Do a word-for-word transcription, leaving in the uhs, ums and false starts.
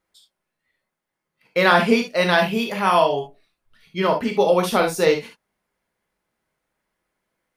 And I hate and I hate how, you know, people always try to say